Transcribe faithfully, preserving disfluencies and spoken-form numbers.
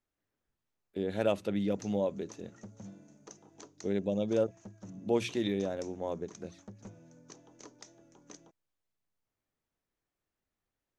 E, her hafta bir yapı muhabbeti. Böyle bana biraz boş geliyor yani bu muhabbetler.